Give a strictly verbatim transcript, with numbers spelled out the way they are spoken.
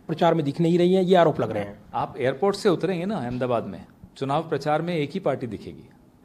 प्रचार में दिख नहीं रही हैं, ये आरोप लग रहे हैं। आप एयरपोर्ट से उतरेंगे ना अहमदाबाद में, चुनाव प्रचार में एक ही पार्टी दिखेगी,